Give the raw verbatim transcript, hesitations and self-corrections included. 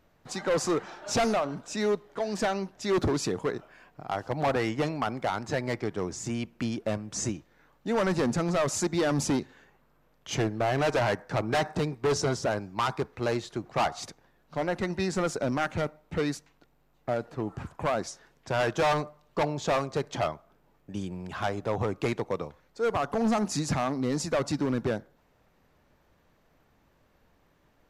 機構是香港基督工商基督徒協會啊，咁我哋英文簡稱嘅叫做 C B M C， 英文嘅簡稱叫 C B M C， 全名咧就係 Connecting Business and Marketplace to Christ。Connecting Business and Marketplace、uh, to Christ 就係將工商職場聯繫到去基督嗰度，即係把工商職場聯繫到基督那邊。